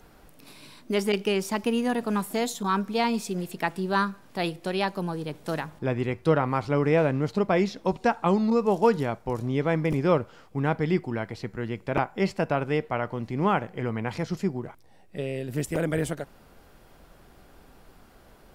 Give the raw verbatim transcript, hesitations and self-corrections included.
desde que se ha querido reconocer su amplia y significativa trayectoria como directora. La directora más laureada en nuestro país opta a un nuevo Goya por Nieva en Benidorm, una película que se proyectará esta tarde para continuar el homenaje a su figura. El festival en varias ocasiones